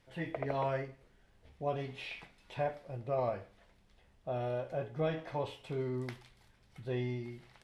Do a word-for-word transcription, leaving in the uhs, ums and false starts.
T P I one inch tap and die uh, at great cost to the